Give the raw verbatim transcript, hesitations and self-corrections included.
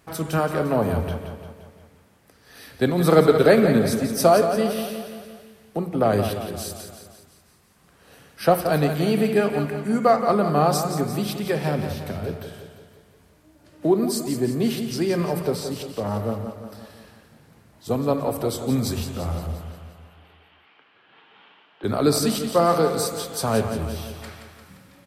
zu Tag erneuert. Denn unsere Bedrängnis, die zeitlich und leicht ist, schafft eine ewige und über alle Maßen gewichtige Herrlichkeit, uns, die wir nicht sehen auf das Sichtbare, sondern auf das Unsichtbare. Denn alles Sichtbare ist zeitlich,